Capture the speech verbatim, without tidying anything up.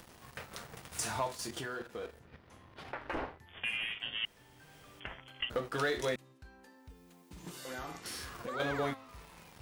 to help secure it, but a great way around. And when I'm going